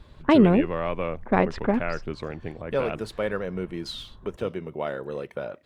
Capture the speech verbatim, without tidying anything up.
I know any of our other cried Scraps. Characters or anything like yeah, that. Yeah, like the Spider-Man movies with Tobey Maguire were like that.